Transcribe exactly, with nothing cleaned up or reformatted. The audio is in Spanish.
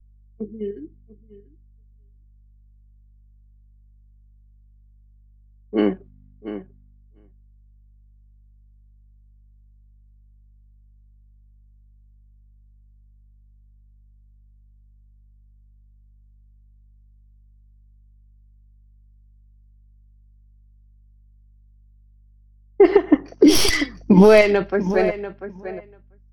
Ujú, ujú. Mm, mm, mm. Bueno, pues suena